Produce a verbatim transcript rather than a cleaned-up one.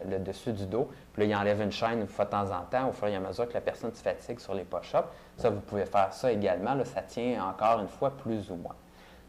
le dessus du dos. Puis là, il enlève une chaîne une fois de temps en temps, au fur et à mesure que la personne se fatigue sur les push-ups. Ça, vous pouvez faire ça également. Là, ça tient encore une fois plus ou moins.